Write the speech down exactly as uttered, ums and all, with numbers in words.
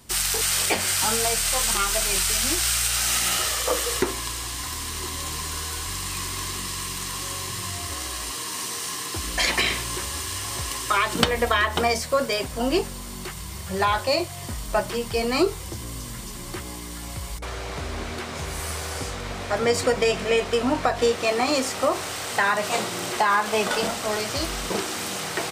और मैं इसको ढक देती हूँ। पाँच मिनट बाद मैं इसको देखूंगी हिला के पकी के नहीं। अब मैं इसको देख लेती हूँ पकी के नहीं। इसको डाल के डाल देती हूँ थोड़ी सी।